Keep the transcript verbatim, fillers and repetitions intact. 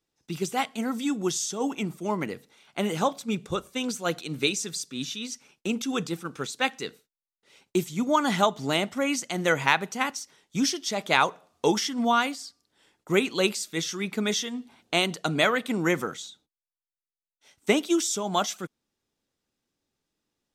because that interview was so informative and it helped me put things like invasive species into a different perspective. If you want to help lampreys and their habitats, you should check out OceanWise, Great Lakes Fishery Commission, and American Rivers. Thank you so much for